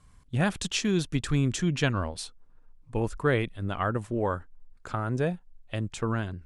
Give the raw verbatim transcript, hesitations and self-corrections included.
You have to choose between two generals, both great in the art of war, Conde and Turenne.